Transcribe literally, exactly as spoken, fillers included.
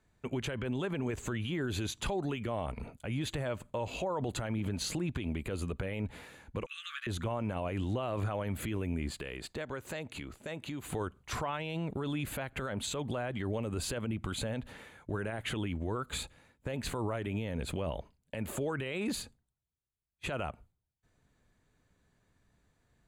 which I've been living with for years, is totally gone. I used to have a horrible time even sleeping because of the pain, but all of it is gone now. I love how I'm feeling these days. Deborah, thank you. Thank you for trying Relief Factor. I'm so glad you're one of the seventy percent where it actually works. Thanks for writing in as well. And four days? Shut up.